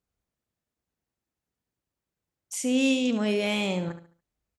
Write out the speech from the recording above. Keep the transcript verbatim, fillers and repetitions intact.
Sí, muy bien.